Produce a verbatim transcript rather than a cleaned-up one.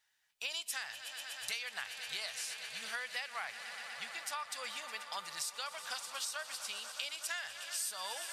Anytime, day or night. Yes, you heard that right. You can talk to a human on the Discover customer service team anytime. So